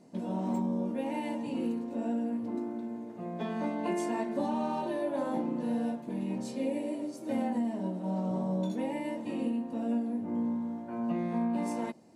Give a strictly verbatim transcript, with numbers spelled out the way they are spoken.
already burned. It's like water under bridges that have already burned. It's like